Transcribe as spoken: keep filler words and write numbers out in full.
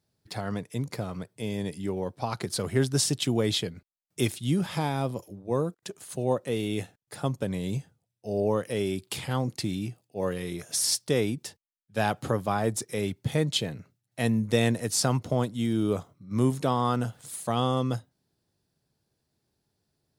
retirement income in your pocket. So here's the situation. If you have worked for a company or a county or a state that provides a pension, and then at some point you moved on from